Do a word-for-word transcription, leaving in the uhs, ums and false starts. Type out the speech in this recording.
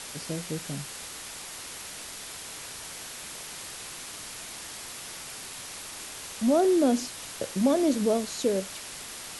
teşekkürler. One must one is well served